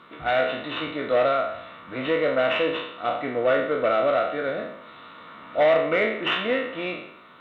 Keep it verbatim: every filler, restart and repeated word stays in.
I R C T C के द्वारा भेजे गए मैसेज आपके मोबाइल पे बराबर आते रहे। और मेल इसलिए कि